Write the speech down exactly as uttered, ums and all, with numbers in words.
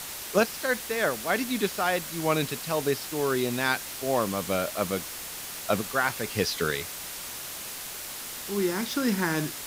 let's start there. Why did you decide you wanted to tell this story in that form of a of a of a graphic history? We actually had